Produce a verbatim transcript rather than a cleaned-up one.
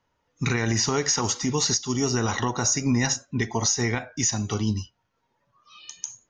Realizó exhaustivos estudios de las rocas ígneas de Córcega y Santorini.